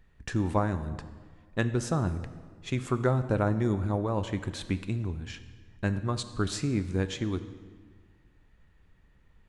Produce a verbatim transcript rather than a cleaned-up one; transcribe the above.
too violent, and beside, she forgot that I knew how well she could speak English, and must perceive that she was